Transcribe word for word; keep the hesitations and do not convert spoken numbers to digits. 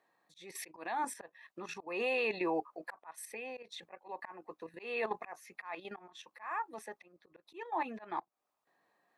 de segurança no joelho, o capacete para colocar no cotovelo, para se cair não machucar? Você tem tudo aquilo ou ainda não?